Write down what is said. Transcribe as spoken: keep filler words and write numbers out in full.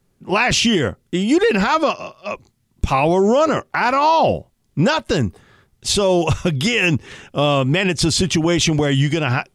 last year. You didn't have a, a power runner at all. Nothing. So, again, uh, man, it's a situation where you're going to ha-